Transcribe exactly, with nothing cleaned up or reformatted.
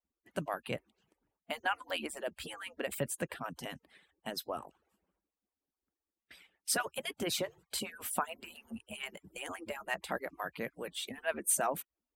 the market. And not only is it appealing, but it fits the content as well. So in addition to finding and nailing down that target market, which in and of itself